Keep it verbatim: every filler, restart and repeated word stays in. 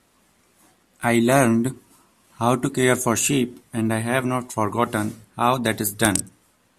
I learned how to care for sheep, and I have not forgotten how that is done.